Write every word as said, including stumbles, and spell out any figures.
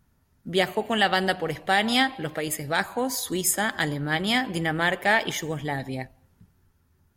Viajó con la banda por España, los Países Bajos, Suiza, Alemania, Dinamarca y Yugoslavia.